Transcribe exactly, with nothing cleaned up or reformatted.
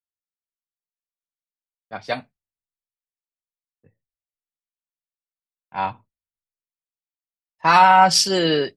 小香。好，它是